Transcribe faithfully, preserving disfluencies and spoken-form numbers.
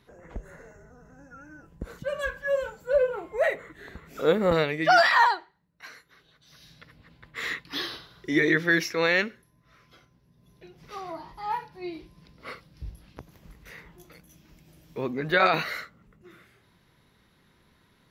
Shut up, shut up, shut up. Wait. Uh, you, shut up. You got your first win? I'm so happy. Well, good job.